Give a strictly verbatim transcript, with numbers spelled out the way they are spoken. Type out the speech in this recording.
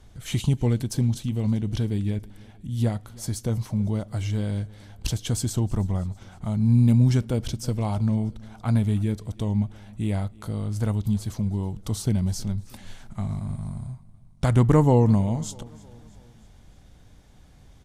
Všichni politici musí velmi dobře vědět, jak systém funguje a že přesčasy jsou problém. Nemůžete přece vládnout a nevědět o tom, jak zdravotníci fungují. To si nemyslím. Ta dobrovolnost